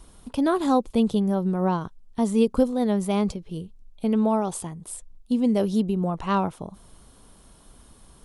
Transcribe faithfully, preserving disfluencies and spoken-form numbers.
I cannot help thinking of Marat as the equivalent of Xantippe in a moral sense, even though he be more powerful.